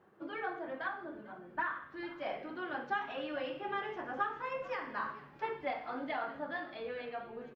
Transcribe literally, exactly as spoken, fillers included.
도돌런처를 다운로드 받는다. 둘째, 도돌런처 에이오에이 테마를 찾아서 설치한다. 셋째, 언제 어디서든 에이오에이가 보고 싶다.